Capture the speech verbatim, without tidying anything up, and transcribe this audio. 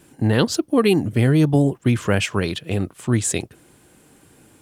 now supporting variable refresh rate and FreeSync.